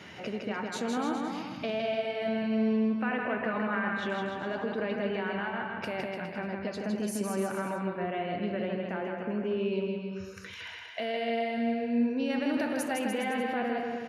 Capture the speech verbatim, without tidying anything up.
che vi piacciono e fare qualche omaggio alla cultura italiana che anche a me piace tantissimo. Io amo vivere, vivere in Italia, quindi eh, mi è venuta questa idea di fare